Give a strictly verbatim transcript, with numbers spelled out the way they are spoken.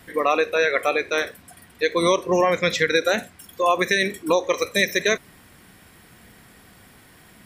बढ़ा लेता है या घटा लेता है या कोई और प्रोग्राम इसमें छेड़ देता है, तो आप इसे लॉक कर सकते हैं। इससे क्या